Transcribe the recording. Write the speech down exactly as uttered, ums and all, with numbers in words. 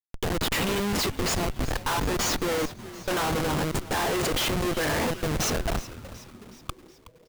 an extreme supersex atmosphere phenomenon that is extremely rare in Minnesota.